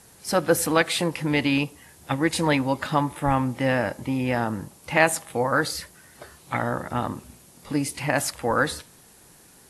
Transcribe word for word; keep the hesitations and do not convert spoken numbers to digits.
So the selection committee originally will come from the, the um, task force, our um, police task force.